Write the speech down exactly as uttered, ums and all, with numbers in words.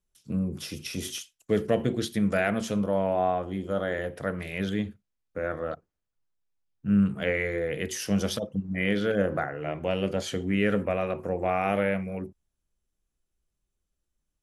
Mm, ci- ci- ci- per- proprio quest'inverno ci andrò a vivere tre mesi per- mm, e, e ci sono già stato un mese, bella, bella da seguire, bella da provare, molto